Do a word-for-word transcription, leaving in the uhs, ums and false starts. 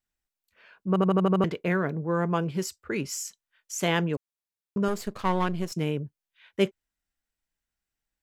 Moses and Aaron were among his priests. Samuel, those who call on his name. They